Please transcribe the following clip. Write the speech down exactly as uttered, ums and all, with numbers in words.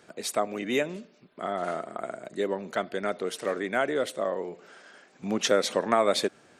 Está muy bien, uh, lleva un campeonato extraordinario, ha estado muchas jornadas